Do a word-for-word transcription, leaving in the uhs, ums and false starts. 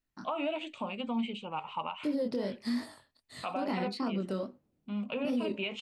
哦，原来是同一个东西是吧？好吧，对对对，好吧，我感觉差它的不多。嗯，原来那你它的别